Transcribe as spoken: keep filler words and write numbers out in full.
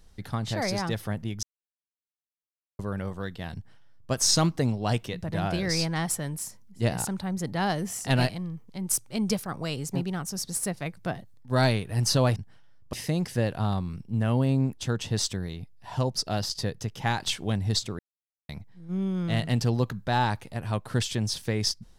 The context sure, yeah. is different. The over and over again, but something like it but does. in theory, in essence, yeah, sometimes it does, and in, I, in in different ways, maybe not so specific, but right. And so I think that um, knowing church history helps us to to catch when history mm. and, and to look back at how Christians faced